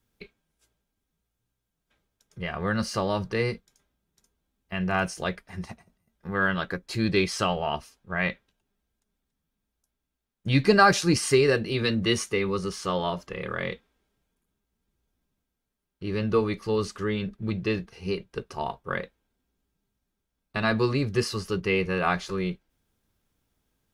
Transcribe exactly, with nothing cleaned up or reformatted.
Yeah, we're in a sell-off day. And that's like, we're in like a two-day sell-off, right? You can actually say that even this day was a sell-off day, right? Even though we closed green, we did hit the top, right? And I believe this was the day that actually